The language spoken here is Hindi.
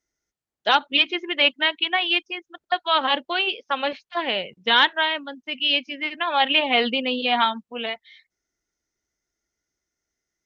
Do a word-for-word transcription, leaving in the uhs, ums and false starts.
तो आप ये चीज भी देखना कि ना ये चीज मतलब हर कोई समझता है, जान रहा है मन से कि ये चीजें ना हमारे लिए हेल्दी नहीं है, हार्मफुल है।